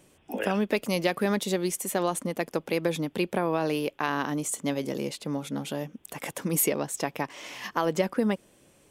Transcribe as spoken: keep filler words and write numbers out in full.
Moja. Veľmi pekne ďakujeme, čiže vy ste sa vlastne takto priebežne pripravovali a ani ste nevedeli ešte možno, že takáto misia vás čaká. Ale ďakujeme.